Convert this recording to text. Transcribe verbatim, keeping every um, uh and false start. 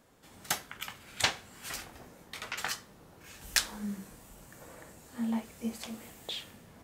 Um, I like this image.